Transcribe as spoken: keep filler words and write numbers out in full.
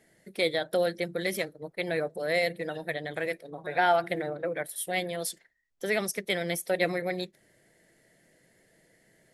que ella todo el tiempo le decían como que no iba a poder, que una mujer en el reggaetón no pegaba, que no iba a lograr sus sueños. Entonces digamos que tiene una historia muy bonita.